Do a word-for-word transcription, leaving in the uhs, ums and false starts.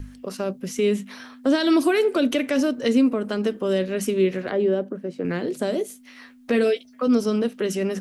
O sea, pues sí es... O sea, a lo mejor en cualquier caso es importante poder recibir ayuda profesional, ¿sabes? Pero ya cuando son depresiones